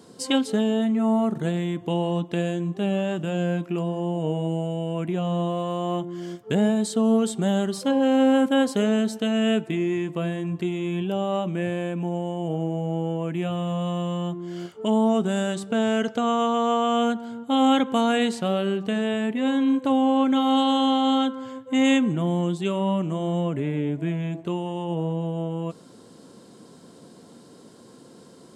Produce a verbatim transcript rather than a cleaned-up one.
Si el Señor Rey potente de gloria, de sus mercedes esté viva en ti la memoria. Oh, despertad, arpa y salterio entonad, himnos de honor y victoria.